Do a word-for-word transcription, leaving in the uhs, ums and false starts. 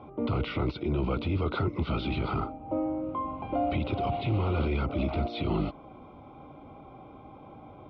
Deutschlands innovativer Krankenversicherer, bietet optimale Rehabilitation.